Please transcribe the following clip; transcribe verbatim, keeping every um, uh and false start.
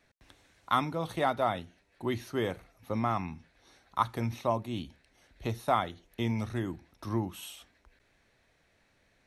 Amgylchiadau, gweithwyr, fy mam, ac yn llogi, pethau, unrhyw, drws.